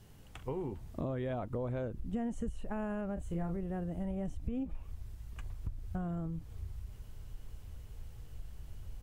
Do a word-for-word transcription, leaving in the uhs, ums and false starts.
Oh. Oh yeah, go ahead. Genesis, uh, let's see, I'll read it out of the N A S B. Um,